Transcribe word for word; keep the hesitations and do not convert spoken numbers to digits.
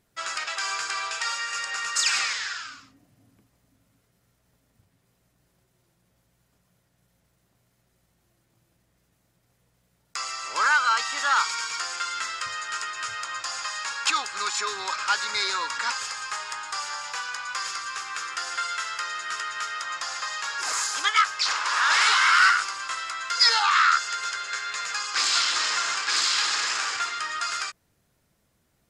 恐怖のショーを始めようか。今だ。